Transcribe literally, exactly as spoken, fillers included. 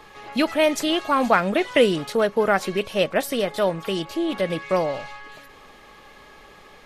ยูเครนชี้ความหวังริบหรี่ช่วยผู้รอดชีวิตเหตุรัสเซียโจมตีที่ดนิโปร